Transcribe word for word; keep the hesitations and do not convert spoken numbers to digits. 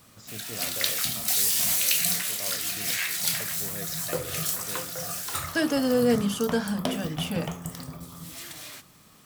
新西兰的咖啡反而做到了一定的时间就不会开了，对对对对对，你说的很准确。